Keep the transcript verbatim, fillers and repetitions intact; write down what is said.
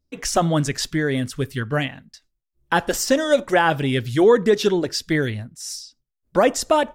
someone's experience with your brand. At the center of gravity of your digital experience, Brightspot